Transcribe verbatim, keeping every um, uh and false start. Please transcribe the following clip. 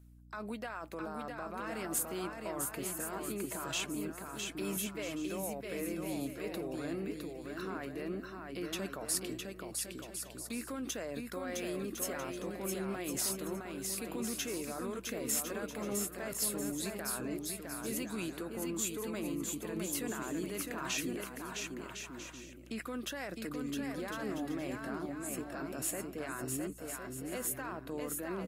Ha guidato la guidato Bavarian la State Bavarian Orchestra State in Kashmir, esibendo opere di Beethoven, Beethoven Haydn e Tchaikovsky. Il concerto è iniziato con il maestro che conduceva l'orchestra con un pezzo musicale eseguito con strumenti tradizionali del Kashmir. Il concerto di Emiliano Meta, settantasette anni, è stato organizzato